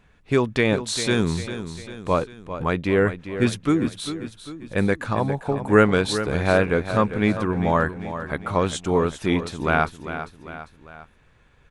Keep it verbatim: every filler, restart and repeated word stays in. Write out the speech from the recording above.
He'll dance soon, but, my dear, his boots, and the comical grimace that had accompanied the remark had caused Dorothy to laugh.